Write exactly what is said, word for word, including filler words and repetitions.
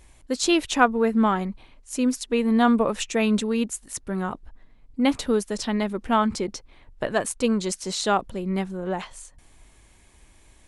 The chief trouble with mine seems to be the number of strange weeds that spring up, nettles that I never planted, but that sting just as sharply nevertheless.